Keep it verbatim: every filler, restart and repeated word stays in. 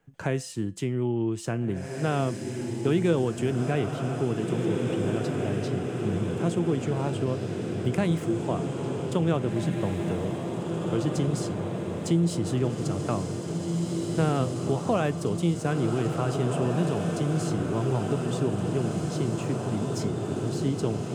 开始进入山林。那有一个我觉得你应该也听过的中国艺评家叫陈丹青，嗯，他说过一句话，他说：“你看一幅画，重要的不是懂得，而是惊喜，惊喜是用不着道的。”那我后来走进山里，我也发现说，那种惊喜往往都不是我们用理性去理解的，而是一种